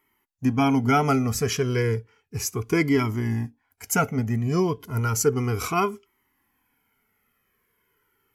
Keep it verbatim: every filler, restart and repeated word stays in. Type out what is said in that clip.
דיברנו גם על נושא של אסטרטגיה וקצת מדיניות, הנעשה במרחב.